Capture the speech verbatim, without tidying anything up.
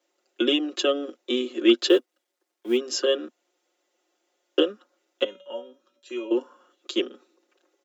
Lim Cherng Yih Richard, Vincent and Ong Tjoe Kim.